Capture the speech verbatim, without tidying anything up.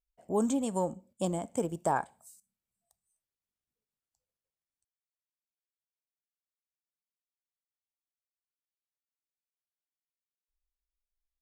ஒன்றிணைவோம் என தெரிவித்தார்.